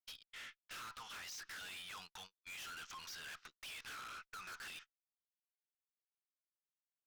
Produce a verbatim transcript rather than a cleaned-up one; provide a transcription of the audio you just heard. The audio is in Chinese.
题，它都还是可以用公务预算的方式来补贴它，让它可以